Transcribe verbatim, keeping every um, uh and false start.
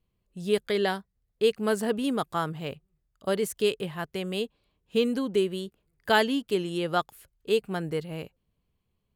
یہ قلعہ ایک مذہبی مقام ہے اور اس کے احاطے میں ہندو دیوی کالی کے لیے وقف ایک مندر ہے۔